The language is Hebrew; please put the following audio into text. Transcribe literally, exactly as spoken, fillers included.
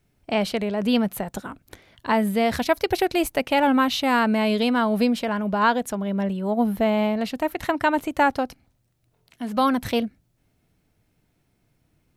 של ילדים, et cetera. אז חשבתי פשוט להסתכל על מה שהמאיירים האהובים שלנו בארץ אומרים על איור, ולשתף איתכם כמה ציטטות. אז בואו נתחיל.